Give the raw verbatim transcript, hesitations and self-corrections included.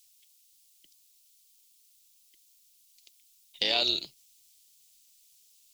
هي ال...